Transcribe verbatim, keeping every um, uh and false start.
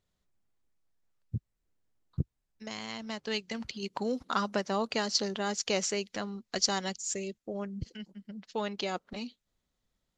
मैं मैं तो एकदम ठीक हूँ। आप बताओ क्या चल रहा है आज, कैसे एकदम अचानक से फोन फोन किया आपने।